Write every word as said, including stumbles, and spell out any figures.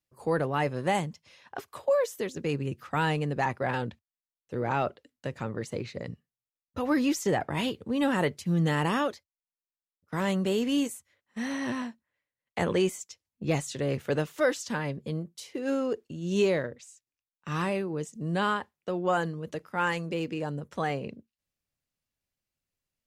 record a live event, of course there's a baby crying in the background throughout the conversation. But we're used to that, right? We know how to tune that out. Crying babies. At least yesterday, for the first time in two years, I was not the one with the crying baby on the plane.